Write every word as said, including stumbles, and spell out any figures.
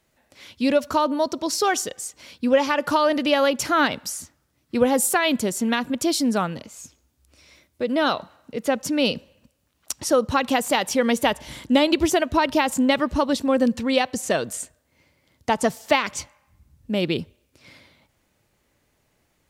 You'd have called multiple sources. You would have had a call into the L A Times. You would have had scientists and mathematicians on this. But no, it's up to me. So podcast stats, here are my stats. ninety percent of podcasts never publish more than three episodes. That's a fact, maybe.